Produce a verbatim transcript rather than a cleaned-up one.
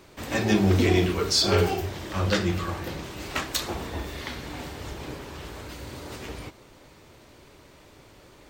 and then we'll get into it. So uh, let me pray.